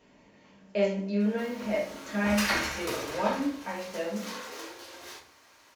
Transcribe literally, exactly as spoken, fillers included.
And Yunnan had time to say one item